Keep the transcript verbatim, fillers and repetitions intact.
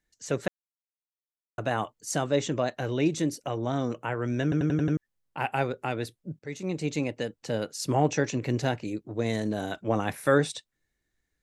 So about salvation by allegiance alone, I remember I, I, I was preaching and teaching at the to small church in Kentucky when uh, when I first